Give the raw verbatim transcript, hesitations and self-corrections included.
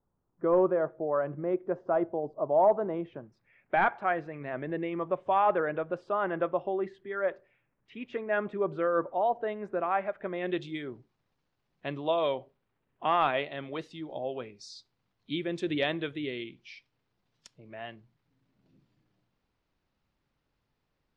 Go, therefore, and make disciples of all the nations, baptizing them in the name of the Father and of the Son and of the Holy Spirit, teaching them to observe all things that I have commanded you. And lo, I am with you always, even to the end of the age. Amen.